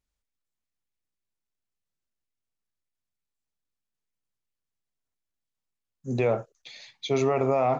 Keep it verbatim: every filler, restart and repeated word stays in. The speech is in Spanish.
Ya, eso es verdad.